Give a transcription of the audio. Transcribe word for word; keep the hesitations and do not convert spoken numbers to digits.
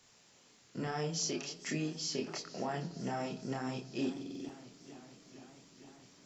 nine six three six one nine nine eight.